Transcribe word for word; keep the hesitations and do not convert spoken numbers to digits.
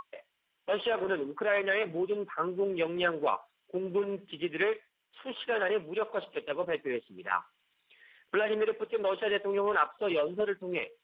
러시아군은 우크라이나의 모든 방공 역량과 공군 기지들을 수시간 안에 무력화시켰다고 발표했습니다. 블라디미르 푸틴 러시아 대통령은 앞서 연설을 통해